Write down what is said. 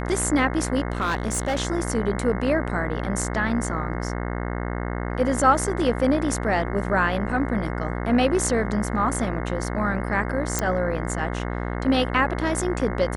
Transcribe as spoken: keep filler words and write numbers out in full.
This snappy sweet pot is specially suited to a beer party and stein songs. It is also the affinity spread with rye and pumpernickel, and may be served in small sandwiches or on crackers, celery, and such, to make appetizing tidbits